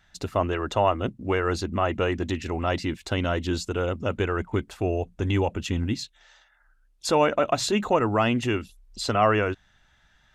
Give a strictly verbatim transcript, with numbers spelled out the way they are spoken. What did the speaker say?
to fund their retirement, whereas it may be the digital native teenagers that are, are better equipped for the new opportunities. So I, I see quite a range of scenarios.